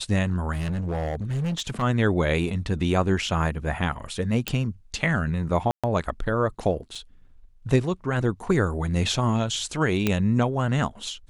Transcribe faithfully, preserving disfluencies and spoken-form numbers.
Then Moran and Wall managed to find their way into the other side of the house, and they came tearing into the hall like a pair of colts. They looked rather queer when they saw us three and no one else.